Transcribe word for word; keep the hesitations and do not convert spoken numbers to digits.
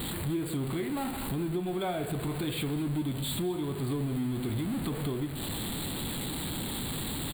ЄС і Україна, вони домовляються про те, що вони будуть створювати зону вільної торгівлі, тобто від